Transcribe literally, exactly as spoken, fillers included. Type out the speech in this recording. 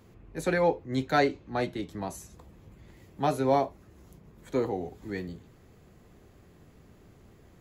でそれをにかい巻いていきます。まずは太い方を上に、